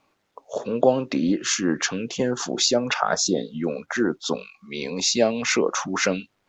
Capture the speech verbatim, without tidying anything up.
红光迪是承天府香茶县永治总明乡社出生。